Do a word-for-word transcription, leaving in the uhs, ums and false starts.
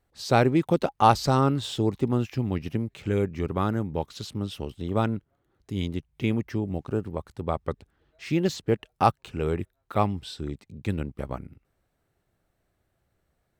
ساروِی کھۄتہٕ آسان صورتہِ منٛز چھُ مُجرِم کھلٲڑۍ جُرمانہٕ باکسَس منٛز سوزنہٕ یِوان، تہٕ یِہنٛدِ ٹیمہِ چھُ مُقرر وقتہٕ باپتھ شیٖنس پٮ۪ٹھ اکھ کھلٲڑۍ کم سۭتۍ گِنٛدُن پٮ۪وان۔